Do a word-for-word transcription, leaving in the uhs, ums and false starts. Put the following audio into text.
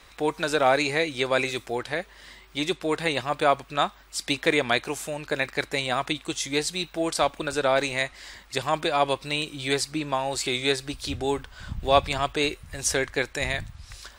Port नज़र आ रही है, ये वाली जो पोर्ट है, ये जो पोर्ट है यहाँ पे आप अपना स्पीकर या माइक्रोफोन कनेक्ट करते हैं। यहाँ पे कुछ यूएसबी पोर्ट्स आपको नज़र आ रही हैं जहाँ पे आप अपनी यूएसबी माउस या यूएसबी कीबोर्ड वो आप यहाँ पे इंसर्ट करते हैं।